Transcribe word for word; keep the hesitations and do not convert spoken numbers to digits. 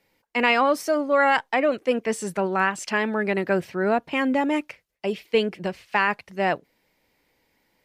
And I also, Laura, I don't think this is the last time we're going to go through a pandemic. I think the fact that